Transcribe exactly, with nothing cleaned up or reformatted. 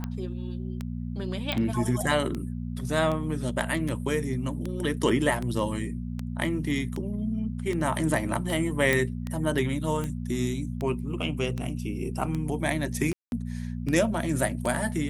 thì mình mới hẹn Ừ, thì nhau thực vậy. ra thực ra bây giờ bạn anh ở quê thì nó cũng đến tuổi đi làm rồi. Anh thì cũng khi nào anh rảnh lắm thì anh về thăm gia đình anh thôi. Thì hồi lúc anh về thì anh chỉ thăm bố mẹ anh là chính. Nếu mà anh rảnh quá thì